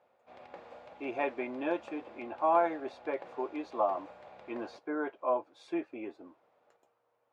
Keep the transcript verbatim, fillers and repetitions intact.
He had been nurtured in high respect for Islam in the spirit of Sufism.